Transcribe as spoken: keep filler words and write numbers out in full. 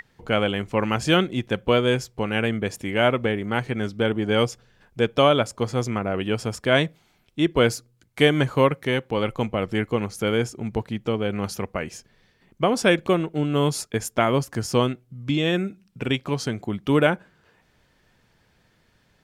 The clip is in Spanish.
de la información y te puedes poner a investigar, ver imágenes, ver videos de todas las cosas maravillosas que hay. Y pues, qué mejor que poder compartir con ustedes un poquito de nuestro país. Vamos a ir con unos estados que son bien ricos en cultura.